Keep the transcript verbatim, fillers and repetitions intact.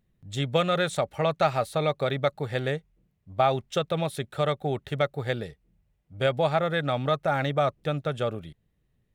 ଜୀବନରେ ସଫଳତା ହାସଲ କରିବାକୁ ହେଲେ ବା ଉଚ୍ଚତମ ଶିଖରକୁ ଉଠିବାକୁ ହେଲେ ବ୍ୟବହାରରେ ନମ୍ରତା ଆଣିବା ଅତ୍ୟନ୍ତ ଜରୁରୀ ।